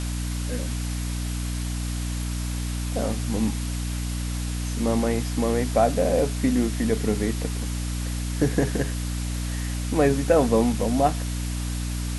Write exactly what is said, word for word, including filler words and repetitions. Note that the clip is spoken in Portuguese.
Não, se mamãe, se mamãe paga, o filho, o filho aproveita, pô. Mas então, vamos, vamos marcar.